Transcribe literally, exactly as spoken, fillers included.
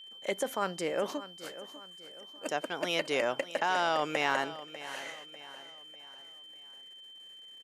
It's a fondue. It's a fondue. It's a fondue. Definitely a do. Oh man. Oh man.